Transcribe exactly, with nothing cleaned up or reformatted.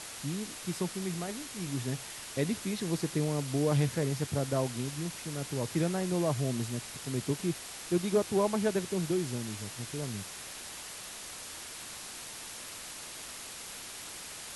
que, que são filmes mais antigos, né? É difícil você ter uma boa referência para dar alguém de um filme atual. Tirando a Enola Holmes, né? Que tu comentou que, eu digo atual, mas já deve ter uns dois anos já, tranquilamente.